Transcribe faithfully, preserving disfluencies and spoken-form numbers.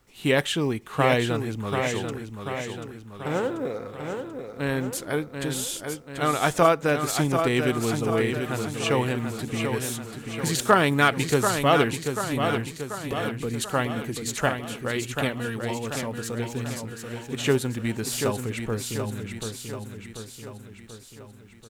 he actually cries he actually on his mother's shoulder. His mother's shoulder. His mother's shoulder. Ah, and I and just, I, just, I don't know. I thought that the scene with David was a way to kind of show him to be this, because he's crying not because his father's dead, but he's crying because he's trapped, right? He can't marry Wallace, all this other things. It shows him to be this selfish person.